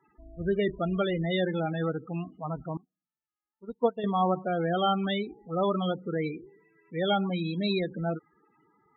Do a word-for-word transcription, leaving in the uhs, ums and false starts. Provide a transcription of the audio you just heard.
புதுகை பண்பலை நேயர்கள் அனைவருக்கும் வணக்கம். புதுக்கோட்டை மாவட்ட வேளாண்மை உழவர் நலத்துறை வேளாண்மை இணை இயக்குனர்